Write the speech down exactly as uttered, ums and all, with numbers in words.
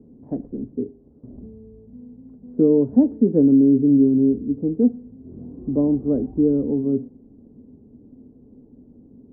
hex and space. So hex is an amazing unit. We can just bounce right here over